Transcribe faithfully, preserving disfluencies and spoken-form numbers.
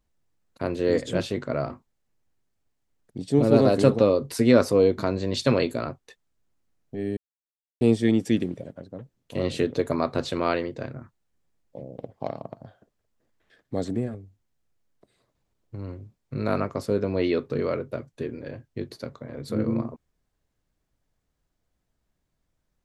感じらしいから、まあ、だからちょっと次はそういう感じにしてもいいかなって。えー、研修についてみたいな感じかな。研修というか、まあ、立ち回りみたいな。はい。真面目やん。うん。な、なんかそれでもいいよと言われたっていうね、言ってたからね、それはまあ。うん